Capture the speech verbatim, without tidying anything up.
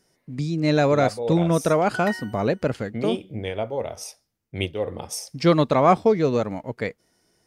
Vi ne laboras. laboras. Tú no trabajas. Vale, perfecto. Mi ne laboras. Mi dormas. Yo no trabajo, yo duermo. Ok.